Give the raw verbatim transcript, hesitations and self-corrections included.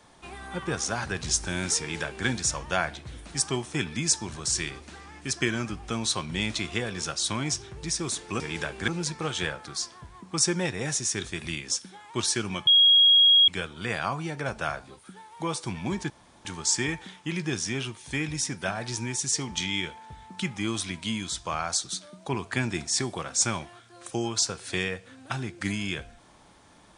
Apesar da distância e da grande saudade, estou feliz por você, esperando tão somente realizações de seus planos e da planos e projetos. Você merece ser feliz, por ser uma amiga leal e agradável. Gosto muito de você e lhe desejo felicidades nesse seu dia. Que Deus lhe guie os passos, colocando em seu coração força, fé, alegria,